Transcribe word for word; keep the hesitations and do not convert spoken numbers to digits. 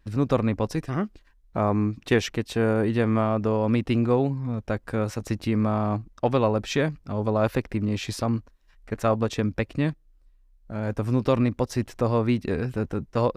vnútorný pocit. Uh-huh. Um, tiež keď uh, idem uh, do meetingov, uh, tak uh, sa cítim uh, oveľa lepšie a oveľa efektívnejší som, keď sa oblečiem pekne. Uh, je to vnútorný pocit toho, toho,